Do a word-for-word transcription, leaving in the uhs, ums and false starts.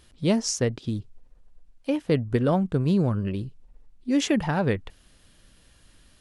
"Yes," said he. "If it belonged to me only, you should have it."